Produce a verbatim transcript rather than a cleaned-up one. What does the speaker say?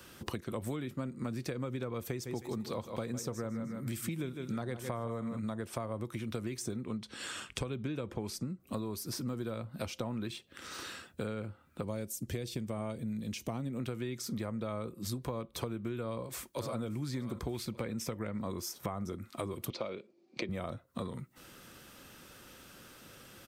wird. Obwohl, ich meine, man sieht ja immer wieder bei Facebook, Facebook und auch, auch bei Instagram, Instagram wie viele Nugget-Fahrerinnen und Nugget-Fahrer wirklich unterwegs sind und tolle Bilder posten. Also es ist immer wieder erstaunlich. Äh, da war jetzt ein Pärchen, war in, in Spanien unterwegs und die haben da super tolle Bilder aus Andalusien gepostet bei Instagram. Also es ist Wahnsinn. Also total genial. Also